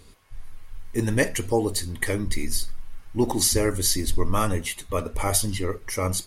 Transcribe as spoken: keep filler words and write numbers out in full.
In the metropolitan counties, local services were managed by the Passenger Transport